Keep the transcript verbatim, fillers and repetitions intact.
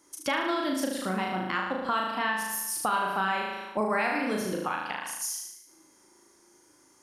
Download and subscribe on Apple Podcasts, Spotify, or wherever you listen to podcasts.